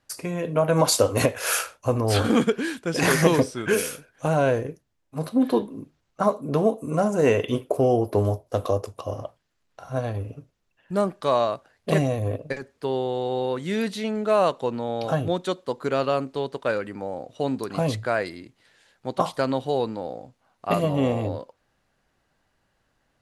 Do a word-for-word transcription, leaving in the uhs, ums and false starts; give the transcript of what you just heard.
つけられましたね。あの、確かにそうっすよね。はい。もともと、な、どう、なぜ行こうと思ったかとか。はい。なんか、えけ、え、えっと、友人がこのはい。もうちょっとクララン島とかよりも本土にはい。近いもっとあ、北の方の、えあえ、の